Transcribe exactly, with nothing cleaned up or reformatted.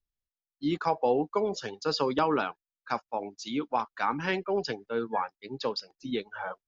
以確保工程質素優良及防止或減輕工程對環境造成之影響